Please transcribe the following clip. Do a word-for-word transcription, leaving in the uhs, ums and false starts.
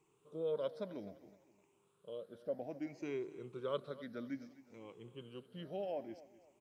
को और आप सब लोगों को इसका बहुत दिन से इंतजार था कि जल्दी इनकी नियुक्ति हो और इस